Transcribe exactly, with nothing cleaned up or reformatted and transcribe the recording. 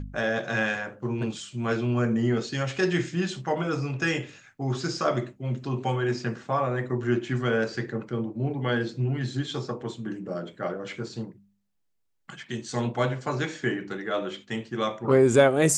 é, é, por uns mais um aninho assim. Eu acho que é difícil. O Palmeiras não tem. Você sabe que, como todo palmeirense sempre fala, né, que o objetivo é ser campeão do mundo, mas não existe essa possibilidade, cara. Eu acho que assim, acho que a gente só não pode fazer feio, tá ligado? Acho que tem que ir lá pro. Pois é, mas